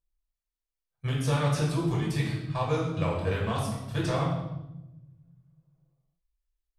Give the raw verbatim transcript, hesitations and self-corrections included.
Mit seiner Zensurpolitik habe, laut Elon Musk, Twitter